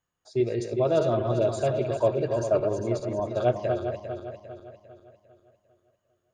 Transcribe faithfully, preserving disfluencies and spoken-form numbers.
و استفاده از آنها در سطحی که قابل تصور نیست موافقت کرده‌اید.